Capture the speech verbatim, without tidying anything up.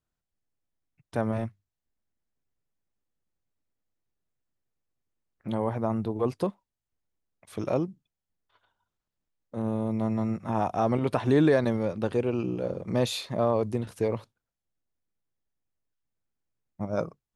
تمام. لو واحد عنده جلطة في القلب، آه، ن- ن- ه- اعمل له تحليل يعني، ده غير ال ماشي، اه اديني اختيارات. آه،